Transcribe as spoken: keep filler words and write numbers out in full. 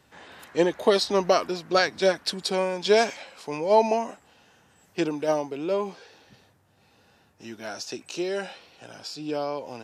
Any question about this Blackjack two-ton jack from Walmart, hit them down below. You guys take care, and I'll see y'all on